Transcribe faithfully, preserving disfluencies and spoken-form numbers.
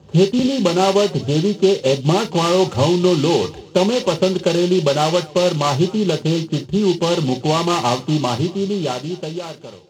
ખેતીની બનાવટ જેવી કે એડમાર્કવાળો ઘઉંનો લોટ તમે પસંદ કરેલી બનાવટ પર માહિતી લખેલ ચિઠ્ઠી ઉપર મૂકવામાં આવતી માહિતીની યાદી તૈયાર કરો.